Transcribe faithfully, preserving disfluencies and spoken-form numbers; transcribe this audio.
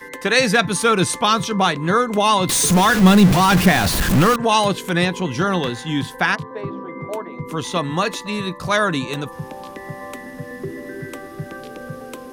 Today's episode is sponsored by NerdWallet's Smart Money Podcast. NerdWallet's financial journalists use fact-based reporting for some much-needed clarity in the